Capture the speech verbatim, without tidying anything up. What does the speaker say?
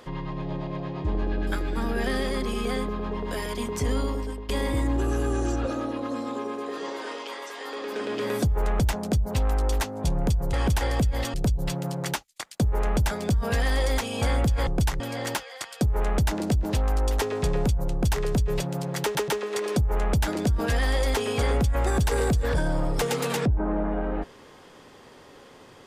I'm not ready yet, ready to begin. I'm not ready yet. I'm not ready yet.